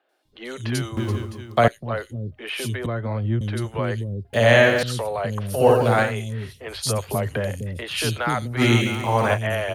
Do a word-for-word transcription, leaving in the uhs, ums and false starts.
YouTube, like, like it should be like on YouTube, like ads for like Fortnite and stuff like that. It should not be on an ad.